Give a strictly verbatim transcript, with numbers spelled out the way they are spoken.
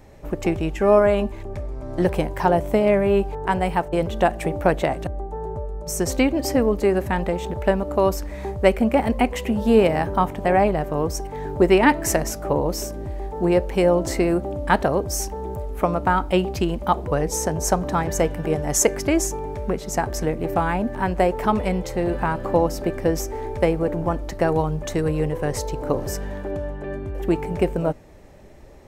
for two D drawing, looking at colour theory, and they have the introductory project. So students who will do the Foundation Diploma course, they can get an extra year after their A-levels. With the Access course, we appeal to adults from about eighteen upwards, and sometimes they can be in their sixties, which is absolutely fine, and they come into our course because they would want to go on to a university course. We can give them a